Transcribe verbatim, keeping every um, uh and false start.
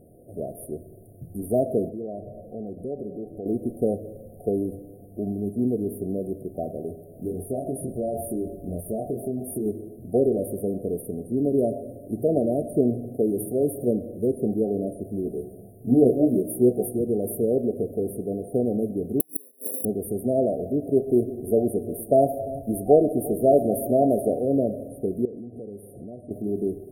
glasio. I zato je bila onaj dobri duh politike koji u Međimurju su mnogi pripadali. Jer u svakoj situaciji, na svakoj funkciji, borila se za interese Međimurja i to na način koji je svojstven većem dijelu naših ljudi. Nije uvijek slijepo slijedila sve odluke koje su donesene negdje drugdje, nego se znala oduprijeti, zauzeti stav, izboriti se zajedno s nama za ono što je bio interes naših ljudi